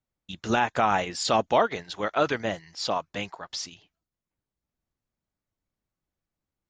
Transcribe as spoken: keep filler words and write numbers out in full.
black eyes saw bargains where other men saw bankruptcy.